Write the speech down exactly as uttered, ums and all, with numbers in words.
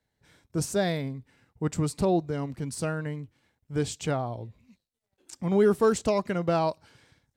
the saying which was told them concerning this child. When we were first talking about